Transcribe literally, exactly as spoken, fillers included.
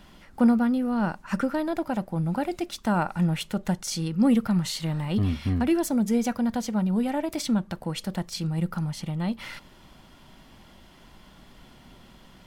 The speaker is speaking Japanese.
この場には迫害などからこう逃れてきたあの人たちもいるかもしれない、うんうん、あるいはその脆弱な立場に追いやられてしまったこう人たちもいるかもしれない。